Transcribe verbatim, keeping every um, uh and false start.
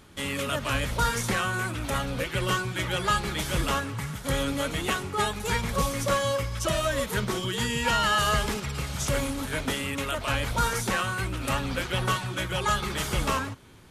了百花香，啷里个啷里个啷里个啷，和暖的阳光天空中，这一天不一样。春天里了百花香，啷里个啷里个啷里个啷。